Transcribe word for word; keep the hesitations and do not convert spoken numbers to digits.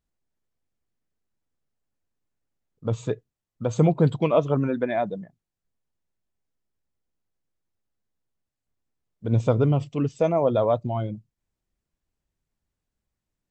بس بس ممكن تكون اصغر من البني ادم يعني. بنستخدمها في طول السنه ولا اوقات معينه؟